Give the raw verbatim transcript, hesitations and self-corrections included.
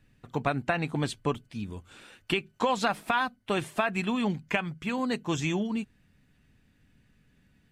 Pantani come sportivo, che cosa ha fatto e fa di lui un campione così unico?